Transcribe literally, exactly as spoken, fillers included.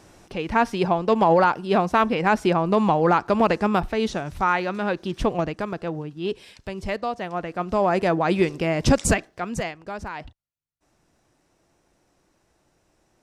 其他事項都冇啦，二項三其他事項都冇啦。咁我哋今日非常快咁樣去結束我哋今日嘅會議，並且多謝我哋咁多位嘅委員嘅出席，感謝，唔該晒。